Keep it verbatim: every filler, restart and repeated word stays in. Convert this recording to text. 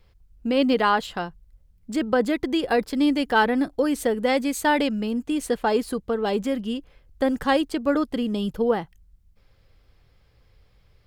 में निराश हा जे बजट दी अड़चनें दे कारण होई सकदा ऐ जे साढ़े मेह्नती सफाई सुपरवाइजर गी तनखाही च बढ़ोतरी नेईं थ्होऐ।